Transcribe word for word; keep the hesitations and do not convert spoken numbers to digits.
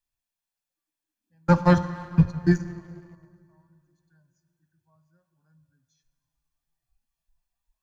In the first centuries, it was not long distance. It was a wooden bridge.